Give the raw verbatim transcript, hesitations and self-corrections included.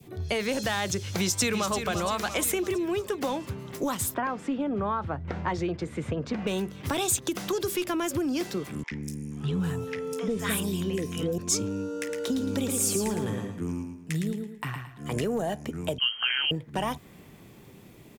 É verdade. Vestir uma Vestir roupa uma nova é sempre muito bom. O astral se renova. A gente se sente bem. Parece que tudo fica mais bonito. New Up. Design elegante que impressiona. New Up. A New Up é pra